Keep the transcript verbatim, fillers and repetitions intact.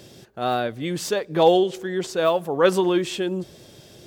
Uh, if you set goals for yourself or resolutions,